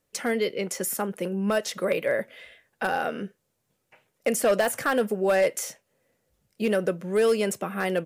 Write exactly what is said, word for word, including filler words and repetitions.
turned it into something much greater. Um, and so that's kind of what, you know, the brilliance behind a